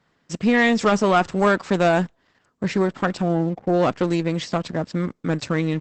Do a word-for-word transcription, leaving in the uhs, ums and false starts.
His appearance, Russell left work for the, where she worked part-time cool. After leaving, she stopped to grab some Mediterranean